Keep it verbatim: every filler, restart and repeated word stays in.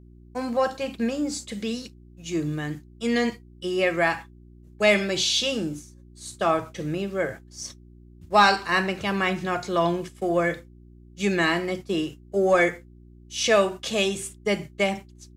on what it means to be human in an era where machines start to mirror us. While Amica might not long for humanity or showcase the depths